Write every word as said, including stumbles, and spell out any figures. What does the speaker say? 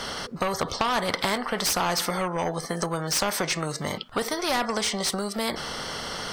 both applauded and criticized for her role within the women's suffrage movement. Within the abolitionist movement,